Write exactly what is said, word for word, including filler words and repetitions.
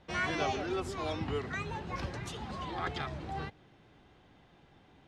Villa Villa Swanberg.